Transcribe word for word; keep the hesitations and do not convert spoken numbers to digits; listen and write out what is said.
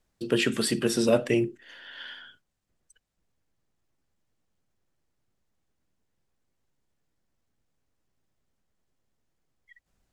Pra, tipo, se precisar, tem.